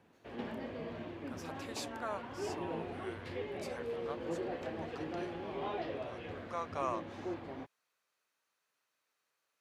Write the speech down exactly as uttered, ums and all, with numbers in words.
사태 심각성을 잘 공감할 수 있는 것 같아요. 농가가